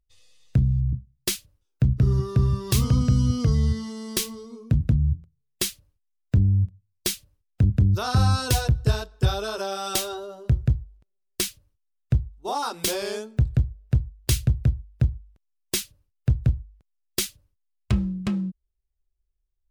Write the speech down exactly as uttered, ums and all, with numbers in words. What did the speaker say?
Why, man?